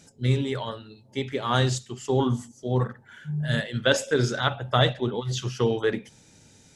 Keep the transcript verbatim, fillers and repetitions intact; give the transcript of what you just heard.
mainly on K P Is to solve for uh, investors' appetite will also show very